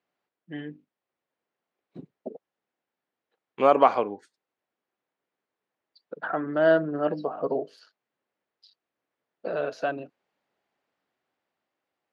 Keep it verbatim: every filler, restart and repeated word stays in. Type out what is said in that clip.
إمم. من أربع حروف. الحمام من أربع حروف. آآ ثانية.